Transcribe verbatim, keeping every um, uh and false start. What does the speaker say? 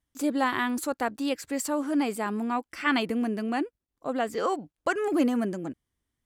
जेब्ला आं शताब्दि एक्सप्रेसआव होनाय जामुंआव खानाइदों मोनदोंमोन, अब्ला जोबोद मुगैनाय मोनदोंमोन!